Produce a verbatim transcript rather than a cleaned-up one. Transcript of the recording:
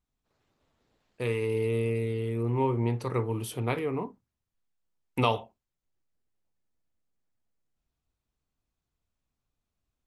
Eh, un movimiento revolucionario, ¿no? No.